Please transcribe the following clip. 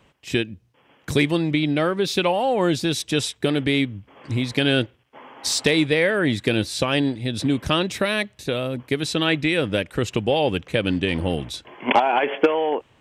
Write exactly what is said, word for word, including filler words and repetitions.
Should Cleveland be nervous at all, or is this just going to be he's going to stay there? He's going to sign his new contract? Uh, give us an idea of that crystal ball that Kevin Ding holds. I, I still